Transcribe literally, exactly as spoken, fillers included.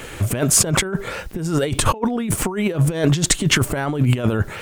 Event Center. This is a totally free event just to get your family together